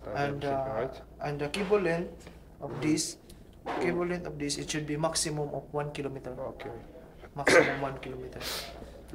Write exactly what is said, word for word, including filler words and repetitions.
and uh, right. and the cable length of this cable length of this it should be maximum of one kilometer. Okay. Maximum one kilometer.